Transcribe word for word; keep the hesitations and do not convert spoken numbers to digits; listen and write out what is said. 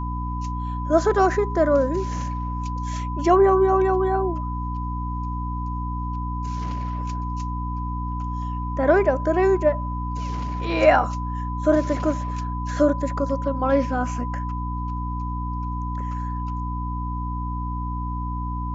Das wird auch shit terrorist. Yo yo yo yo yo. Terrorist, terrorist. Yeah. Sorry, teďko, sorry, teďko toto je malý zásek.